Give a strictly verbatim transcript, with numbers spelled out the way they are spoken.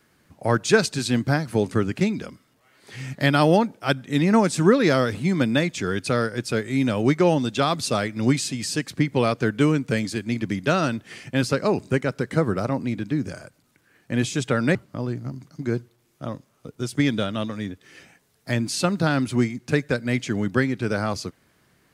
are just as impactful for the kingdom. And I want, I, and you know, it's really our human nature. It's our, it's our, you know, we go on the job site and we see six people out there doing things that need to be done, and it's like, oh, they got that covered. I don't need to do that. And it's just our nature. I'll leave. I'm, I'm good. I don't. This being done. I don't need it. And sometimes we take that nature and we bring it to the house of.